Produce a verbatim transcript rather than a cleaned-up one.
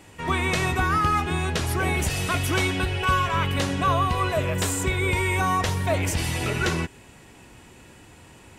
Without a trace, I dream at night, I can only see your face.